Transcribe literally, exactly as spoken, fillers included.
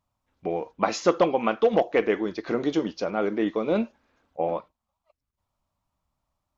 뭐 맛있었던 것만 또 먹게 되고 이제 그런 게 좀 있잖아. 근데 이거는 어,